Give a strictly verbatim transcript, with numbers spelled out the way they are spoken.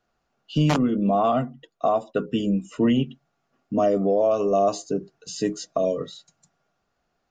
He remarked after being freed, "My war lasted six hours".